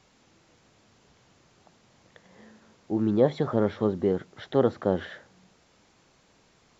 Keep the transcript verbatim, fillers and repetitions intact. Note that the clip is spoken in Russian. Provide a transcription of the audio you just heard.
у меня все хорошо, сбер, что расскажешь?